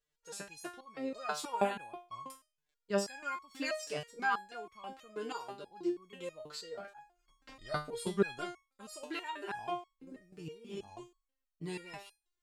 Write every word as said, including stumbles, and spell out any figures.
så pissa på mig och jag svarar då. Ja. Jag ska röra på fläsket, med andra ord ta en promenad och det borde du också göra. Ja, och så blev det. Och så blev det. Ja. Birger. Ja. Nu efter